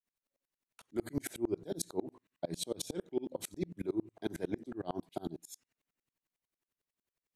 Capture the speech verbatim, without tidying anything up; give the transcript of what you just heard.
Looking through the telescope, I saw a circle of deep blue and the little round planets.